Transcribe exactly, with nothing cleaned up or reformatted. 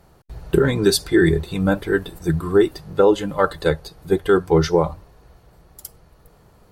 During this period he mentored the great Belgian architect Victor Bourgeois.